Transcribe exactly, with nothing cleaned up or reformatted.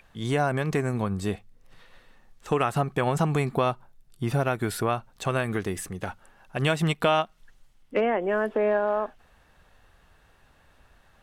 이해하면 되는 건지 서울 아산병원 산부인과 이사라 교수와 전화 연결돼 있습니다. 안녕하십니까? 네, 안녕하세요.